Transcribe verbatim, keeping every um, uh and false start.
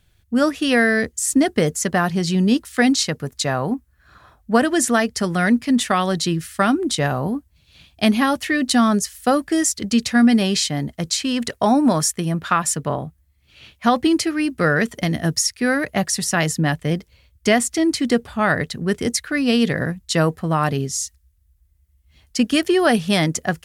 We'll hear snippets about his unique friendship with Joe, what it was like to learn contrology from Joe, and how through John's focused determination achieved almost the impossible, helping to rebirth an obscure exercise method destined to depart with its creator, Joe Pilates. To give you a hint of